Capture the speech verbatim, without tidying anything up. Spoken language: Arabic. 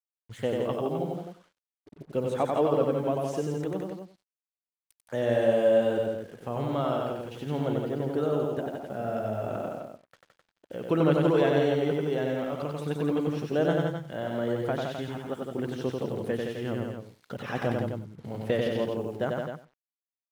خاله واخو امه، كانوا اصحاب قوي قريبين من بعض في السن وكده. آه فهم كانوا فاشلين هما الاثنين وكده وبتاع. كل ما يدخلوا يعني يعني اكرم حسني كل ما يدخل شغلانه آه ما ينفعش فيها حد دخل كليه الشرطه وما ينفعش فيها كان حكم وما ينفعش برضه وبتاع.